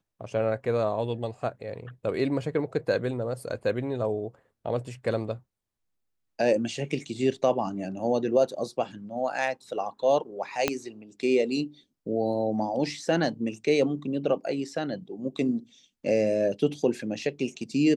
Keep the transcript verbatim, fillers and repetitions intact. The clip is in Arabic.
عشان انا كده عاوز اضمن حق يعني. طب ايه المشاكل ممكن تقابلنا مثلا تقابلني لو ما عملتش الكلام ده؟ آه، مشاكل كتير طبعا. يعني هو دلوقتي أصبح إن هو قاعد في العقار وحايز الملكية ليه، ومعهوش سند ملكية، ممكن يضرب أي سند، وممكن آه، تدخل في مشاكل كتير